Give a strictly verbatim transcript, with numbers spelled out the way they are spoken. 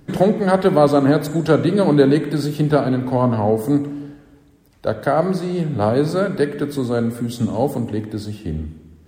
getrunken hatte, war sein Herz guter Dinge und er legte sich hinter einen Kornhaufen. Da kam sie leise, deckte zu seinen Füßen auf und legte sich hin.